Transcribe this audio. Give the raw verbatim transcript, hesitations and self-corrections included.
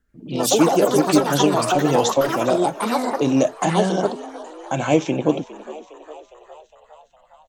يا سويتي حصل ابوكي حصل حصل مع مع صاحبي صاحبي او وصلك ولا اصحابك ولا لا؟ لا؟ الا انا عارف ان انا برضه انا عارف ان برضه